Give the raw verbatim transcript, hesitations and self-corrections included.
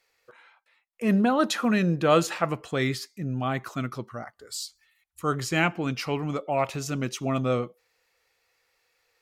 And melatonin does have a place in my clinical practice. For example, in children with autism, it's one of the